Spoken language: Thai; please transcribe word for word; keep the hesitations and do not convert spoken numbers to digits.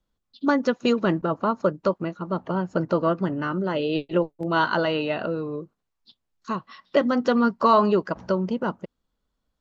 มันจะฟีลเหมือนแบบว่าฝนตกไหมคะแบบว่าฝนตกแล้วเหมือนน้ำไหลลงมาอะไรอย่างเงี้ยเออค่ะแต่มันจะมากองอยู่กับตรงที่แบบ